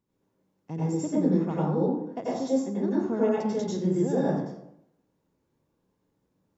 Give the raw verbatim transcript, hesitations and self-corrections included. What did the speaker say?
And the cinnamon crumble, that's just another character to the dessert.